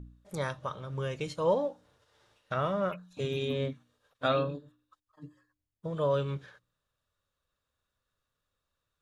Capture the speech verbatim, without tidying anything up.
nhà khoảng là mười cây số. Đó thì ờ, đúng rồi.